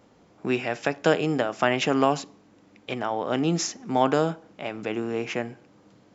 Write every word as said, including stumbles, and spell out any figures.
we have factored in the financial loss in our earnings model and valuation